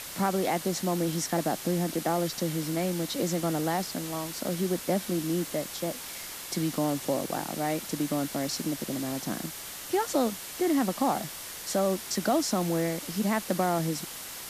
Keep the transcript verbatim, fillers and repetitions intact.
probably at this moment he's got about three hundred dollars to his name, which isn't going to last him long. So he would definitely need that check to be going for a while, right? To be going for a significant amount of time. He also didn't have a car. So to go somewhere, he'd have to borrow his